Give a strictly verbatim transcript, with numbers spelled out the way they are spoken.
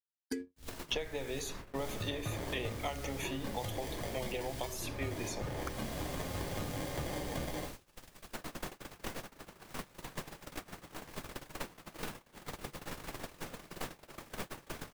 Jack Davis, Ruth Heath et Al Jaffee, entre autres, ont également participé au dessin.